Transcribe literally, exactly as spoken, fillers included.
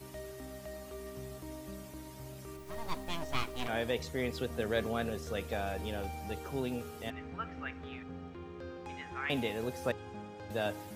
You know, I've experienced with the red one was like, uh, you know, the cooling, and it looks like you, you designed it. It looks like the